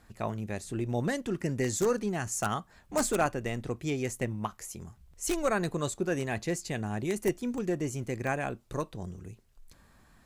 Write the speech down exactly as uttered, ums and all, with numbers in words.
a Universului, momentul când dezordinea sa, măsurată de entropie, este maximă. Singura necunoscută din acest scenariu este timpul de dezintegrare al protonului.